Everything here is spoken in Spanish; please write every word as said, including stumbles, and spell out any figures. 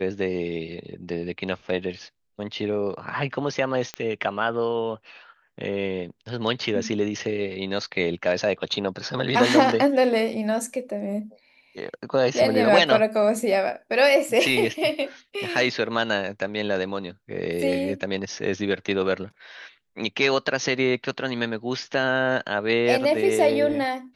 que es de, de, de King of Fighters. Monchiro, ay, ¿cómo se llama este Kamado? Eh, no es Monchiro, así le dice Inosuke, el cabeza de cochino, pero se me olvida el Ajá, nombre. ándale, y no es que también. Eh, ay, se Ya me ni olvidó. me Bueno, acuerdo cómo se llama, pero sí, este. ese. Ajá, y su hermana también la demonio, que Sí, también es, es divertido verlo. ¿Y qué otra serie, qué otro anime me gusta? A en ver, Netflix hay de... una.